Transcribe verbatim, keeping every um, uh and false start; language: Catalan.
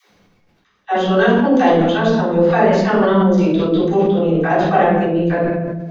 Les zones muntanyoses també ofereixen una multitud d'oportunitats per a activitats